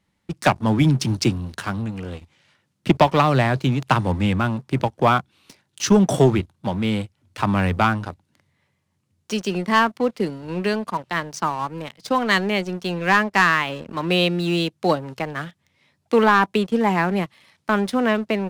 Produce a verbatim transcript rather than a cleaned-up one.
ที่กลับมาวิ่งจริงๆครั้งหนึ่งเลยพี่ป๊อกเล่าแล้วทีนี้ตามหมอเมย์มั่งพี่ป๊อกว่าช่วงโควิดหมอเมย์ทำอะไรบ้างครับจริงๆถ้าพูดถึงเรื่องของการซ้อมเนี่ยช่วงนั้นเนี่ยจริงๆร่างกายหมอเมย์มีป่วยเหมือนกันนะตุลาปีที่แล้วเนี่ยตอนช่วงนั้นเป็น